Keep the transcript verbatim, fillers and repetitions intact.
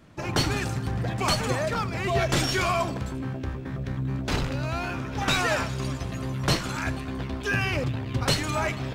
Take this! Come here, you go! How do you like